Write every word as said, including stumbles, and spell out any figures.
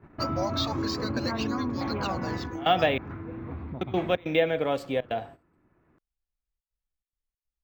Box office का collection भी बहुत अच्छा था इस मूवी। हाँ भाई, तो ऊपर इंडिया में क्रॉस किया था।